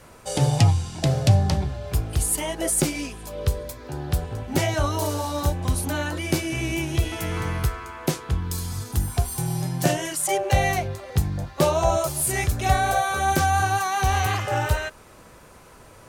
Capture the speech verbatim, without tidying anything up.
И себе си не опознали. Търси ме от сега.